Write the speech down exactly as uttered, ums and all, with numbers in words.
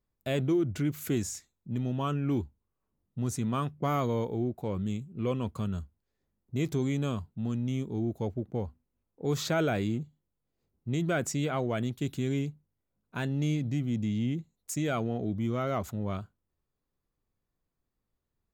Edo Drip Face ni mo máa ń lò, mo sì máa ń pààrọ̀ orúkọ mi lọ́nà kan náà. Nítorí náà mo ní orúkọ púpọ̀. Ó ṣàlàyé, nígbà tí a wà ní kékeré, a ní D V D yìí tí àwọn òbí wa rà fún wa.